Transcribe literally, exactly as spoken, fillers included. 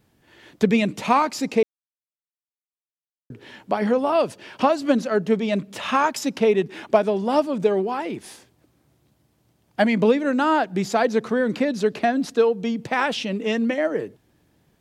to be intoxicated by her love. Husbands are to be intoxicated by the love of their wife. I mean, believe it or not, besides a career and kids, there can still be passion in marriage.